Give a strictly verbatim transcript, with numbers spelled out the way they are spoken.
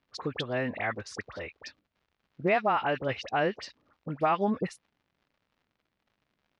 kulturellen Erbes geprägt. Wer war Albrecht Alt und warum ist